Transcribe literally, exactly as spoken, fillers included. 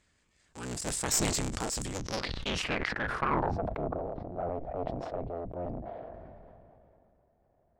One of the fascinating parts of your book is that the founders of Google, Larry Page and Sergey Brin,